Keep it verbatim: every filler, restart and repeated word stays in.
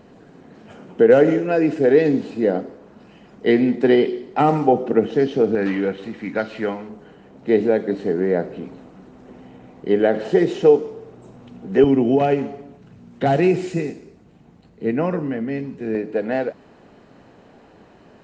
Pero hay una diferencia entre ambos procesos de diversificación, que es la que se ve aquí. El acceso de Uruguay carece enormemente de tener